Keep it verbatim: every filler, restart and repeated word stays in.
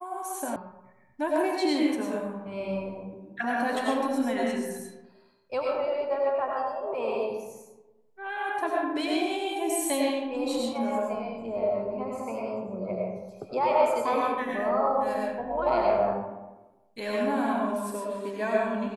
Nossa, não acredito. Ela tá de quantos meses? Eu creio que deve estar dando um mês. Ah, tá bem recente, Bem então. recente, é, bem recente, mulher. E aí, você tem irmãos? Como é? Eu não, eu sou filha única.